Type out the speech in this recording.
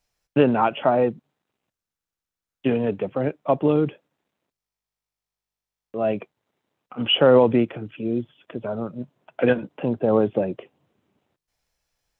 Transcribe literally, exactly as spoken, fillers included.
did not try doing a different upload. Like, I'm sure we'll be confused because I don't, I didn't think there was like